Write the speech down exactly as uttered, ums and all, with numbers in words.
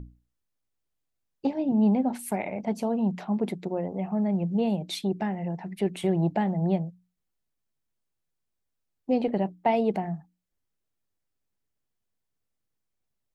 因为你那个粉儿它浇进你汤不就多了，然后呢，你面也吃一半的时候，它不就只有一半的面，面就给它掰一半。